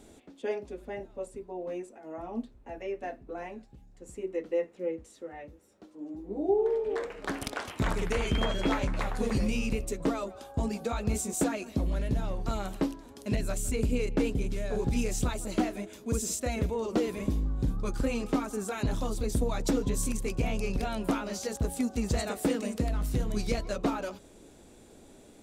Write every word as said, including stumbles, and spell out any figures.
trying to find possible ways around. Are they that blind to see the death rates rise? Ooh. How could they ignore the light when we need it to grow? Only darkness in sight. I wanna know. Uh, and as I sit here thinking, yeah, it would be a slice of heaven with sustainable living. But clean cross design a whole space for our children. Cease the gang and gun violence. Just a few things that I'm feeling. We at the bottom.